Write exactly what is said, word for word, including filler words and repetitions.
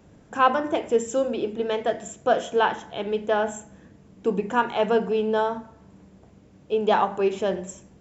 carbon tax will soon be implemented to spur large emitters to become ever greener in their operations